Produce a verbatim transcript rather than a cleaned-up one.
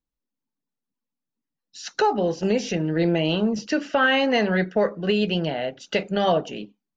Scobble's mission remains to find and report bleeding edge technology.